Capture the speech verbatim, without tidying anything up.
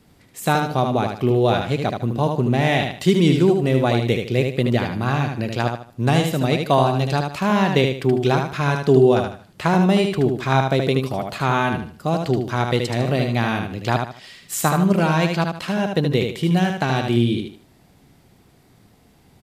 สร้างความหวาดกลัวให้กับคุณพ่อคุณแม่ที่มีลูกในวัยเด็กเล็กเป็นอย่างมากนะครับในสมัยก่อนนะครับถ้าเด็กถูกลักพาตัวถ้าไม่ถูกพาไปเป็นขอทานก็ถูกพาไปใช้แรงงานนะครับซ้ำร้ายครับถ้าเป็นเด็กที่หน้าตาดี